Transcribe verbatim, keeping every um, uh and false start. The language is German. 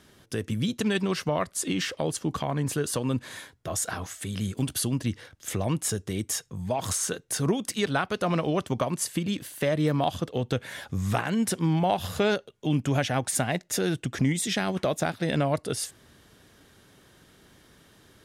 bei weitem nicht nur schwarz ist als Vulkaninsel, sondern dass auch viele und besondere Pflanzen dort wachsen. Ruth, ihr lebt an einem Ort, wo ganz viele Ferien machen oder wollen machen. Und du hast auch gesagt, du geniessest auch tatsächlich eine Art